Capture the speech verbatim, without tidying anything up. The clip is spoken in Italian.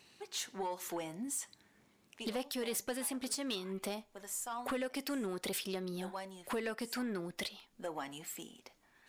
Il vecchio rispose semplicemente: quello che tu nutri, figlio mio, quello che tu nutri.